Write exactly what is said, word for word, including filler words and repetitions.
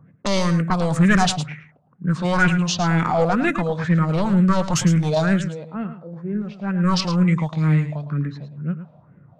en, cuando fui de Erasmus. Me fui de Erasmus a, a Holanda y como que se me abrió un mundo de posibilidades de, ah, el cine industrial no es lo único que hay en cuanto al diseño, ¿no?